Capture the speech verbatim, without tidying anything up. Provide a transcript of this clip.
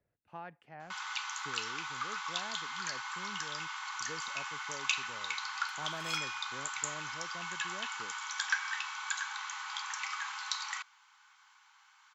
podcast series, and we're glad that you have tuned in to this episode today. Hi, my name is Brent Van Hook. I'm the director.